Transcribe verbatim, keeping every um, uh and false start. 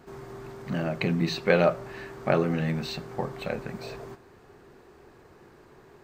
uh, can be sped up by eliminating the support side of things.